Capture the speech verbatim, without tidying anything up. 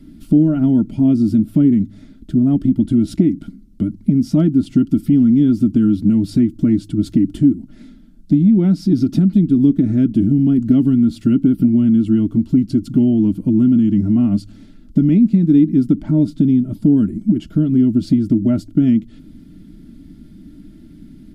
four-hour pauses in fighting to allow people to escape. But inside the Strip, the feeling is that there is no safe place to escape to. The U S is attempting to look ahead to who might govern the Strip if and when Israel completes its goal of eliminating Hamas. The main candidate is the Palestinian Authority, which currently oversees the West Bank.